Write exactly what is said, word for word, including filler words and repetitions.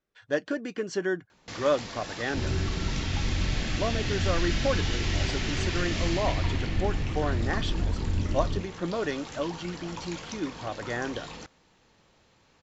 that could be considered drug propaganda. Lawmakers are reportedly also considering a law to deport foreign nationals thought to be promoting L G B T Q propaganda.